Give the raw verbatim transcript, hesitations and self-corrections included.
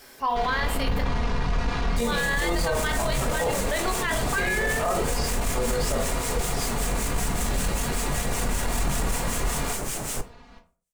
เพราะว่าเซจะมาจะมาด้วยมาด้วยร่วมงานหรือเปล่า